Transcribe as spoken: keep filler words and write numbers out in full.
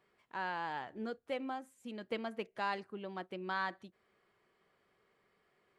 ah, no temas, sino temas de cálculo, matemática